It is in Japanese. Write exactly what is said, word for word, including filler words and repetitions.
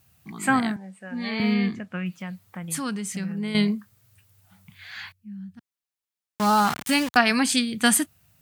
もんね。そうなんですよね、うん、ちょっと浮いちゃったり、そうですよね。いやは前回もし出せ